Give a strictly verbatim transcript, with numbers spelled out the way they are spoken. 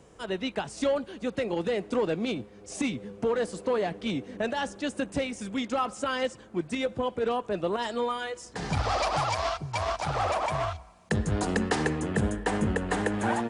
dedicación yo tengo dentro de mí, sí, por eso estoy aquí. And that's just a taste as we drop science with Dia Pump It Up and the Latin Alliance.